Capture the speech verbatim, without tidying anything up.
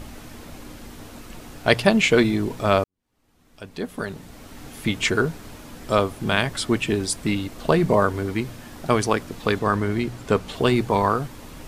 I can show you uh, a different feature of Max, which is the Play Bar movie. I always like the Play Bar movie. The Play Bar